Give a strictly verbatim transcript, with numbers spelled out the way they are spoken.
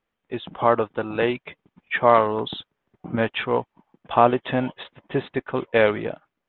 is part of the Lake Charles Metropolitan Statistical Area.